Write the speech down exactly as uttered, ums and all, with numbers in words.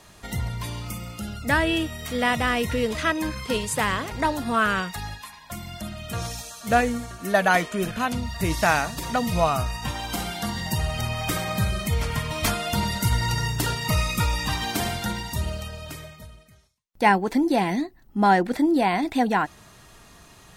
Đây là đài truyền thanh thị xã Đông Hòa. Đây là đài truyền thanh thị xã Đông Hòa. Chào quý thính giả, mời quý thính giả theo dõi